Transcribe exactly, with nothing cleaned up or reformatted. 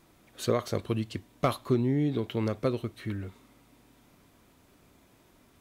Il faut savoir que c'est un produit qui n'est pas reconnu, dont on n'a pas de recul.